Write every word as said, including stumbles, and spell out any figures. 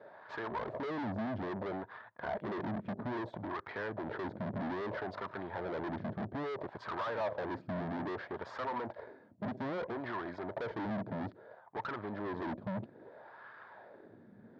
So, well, if no one is injured, then, uh, you know, if your pool is to be repaired, the insurance company, the insurance company has an ability to repair it. If it's a write-off, obviously you negotiate a settlement. But if there are injuries, and the question becomes, what kind of injuries are we talking?